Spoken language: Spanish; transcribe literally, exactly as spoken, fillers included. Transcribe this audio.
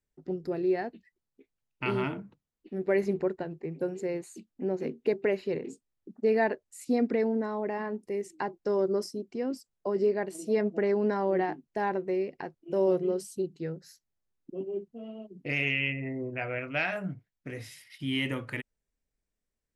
puntualidad. Ajá. Me parece importante. Entonces, no sé, ¿qué prefieres? ¿Llegar siempre una hora antes a todos los sitios o llegar siempre una hora tarde a todos los sitios? Eh, la verdad, prefiero creer